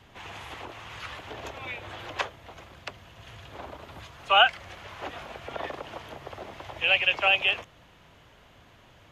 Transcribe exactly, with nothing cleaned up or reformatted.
What? You're not gonna try and get